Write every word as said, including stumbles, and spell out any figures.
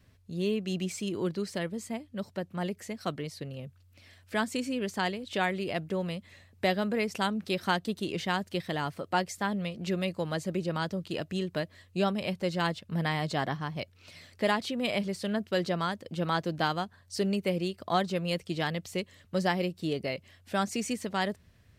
ये BBC Urdu service है। नुखबत मलिक से खबरें सुनिए। फ्रांसीसी रसाले चार्ली एब्डो में पैगम्बर इस्लाम के खाके की इशाअत के खिलाफ पाकिस्तान में जुमे को मजहबी जमातों की अपील पर यौम एहतजाज मनाया जा रहा है। कराची में अहले सुन्नत वल जमात, जमात उद दावा, सुन्नी तहरीक और जमीयत की जानिब से मुजाहरे किए गए। फ्रांसीसी सफारत